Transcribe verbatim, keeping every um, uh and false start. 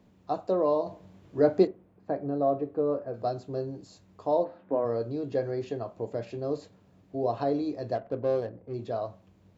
After all, rapid technological advancements call for a new generation of professionals who are highly adaptable and agile.